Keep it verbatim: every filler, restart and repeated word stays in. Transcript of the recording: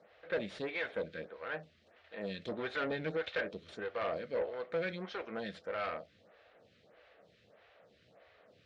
やっぱり制限されたりとかね、えー、特別な連絡が来たりとかすれば、やっぱお互いに面白くないですから、